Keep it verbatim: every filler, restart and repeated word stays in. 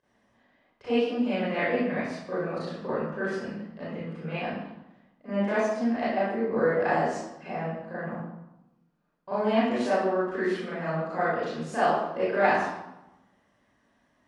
taking him in their ignorance for the most important person and in command, and addressed him at every word as Pan Colonel. Only after several reproofs from Helmuth Karlovich himself, they grasped